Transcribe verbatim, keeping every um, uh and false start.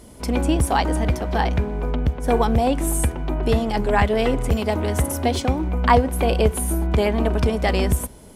opportunity, so I decided to apply. So what makes being a graduate in A W S special? I would say it's the learning opportunity that is